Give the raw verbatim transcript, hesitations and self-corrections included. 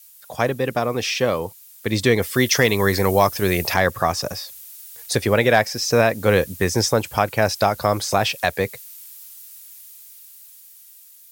quite a bit about on the show, but he's doing a free training where he's going to walk through the entire process. So if you want to get access to that, go to businesslunchpodcast.com slash epic.